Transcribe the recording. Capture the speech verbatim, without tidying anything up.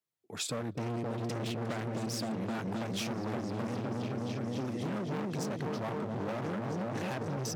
or start a daily meditation practice. I'm not quite sure what it is. Inner work is like a drop of water. Happiness